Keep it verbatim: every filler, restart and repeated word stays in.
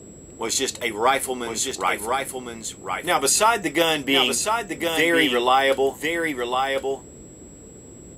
was just a rifleman's was just rifle. a rifleman's rifle. Now, beside the gun being now, beside the gun very being reliable, very reliable.